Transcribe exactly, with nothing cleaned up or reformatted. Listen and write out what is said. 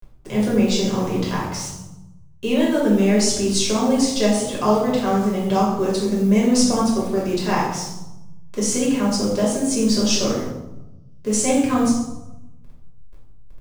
information on the attacks. Even though the mayor's speech strongly suggested Oliver Townsend and Doc Woods were the men responsible for the attacks, the city council doesn't seem so sure. The same council